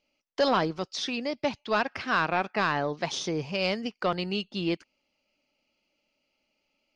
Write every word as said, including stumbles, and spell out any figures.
Dylai fod tri neu bedwar car ar gael felly hen ddigon i ni gyd